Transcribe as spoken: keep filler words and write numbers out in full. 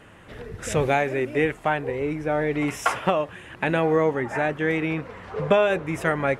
So guys, they did find the eggs already, so I know we're over exaggerating, but these are my